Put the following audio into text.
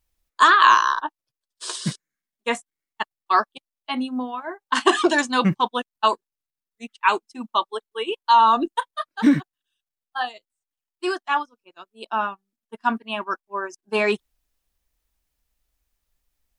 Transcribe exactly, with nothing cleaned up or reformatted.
ah, I guess I can't market anymore. There's no public out reach out to publicly. Um, but it was that was okay though. The um the company I work for is very